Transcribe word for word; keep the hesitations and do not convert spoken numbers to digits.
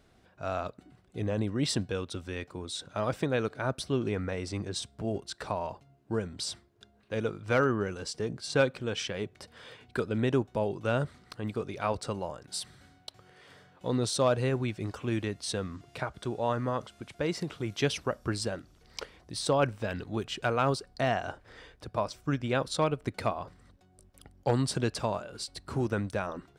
uh, in any recent builds of vehicles, and I think they look absolutely amazing as sports car rims. They look very realistic, circular shaped. You've got the middle bolt there, and you've got the outer lines. On the side here we've included some capital I marks, which basically just represent the side vent which allows air to pass through the outside of the car onto the tyres to cool them down